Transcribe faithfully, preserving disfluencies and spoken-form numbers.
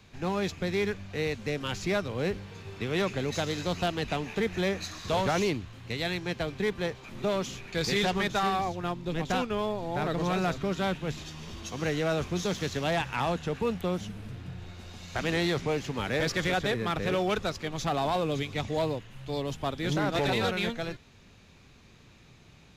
No es pedir eh, demasiado, ¿eh? Digo yo, que Luca Vildoza meta un triple, dos, Janin. que Janin meta un triple, dos, que sí meta una dos meta, más uno, o tal como van las cosas, pues, hombre, lleva dos puntos, que se vaya a ocho puntos. También ellos pueden sumar, ¿eh? Es que fíjate, es evidente, Marcelo ¿eh? Huertas, que hemos alabado lo bien que ha jugado todos los partidos, no ha tenido ni un,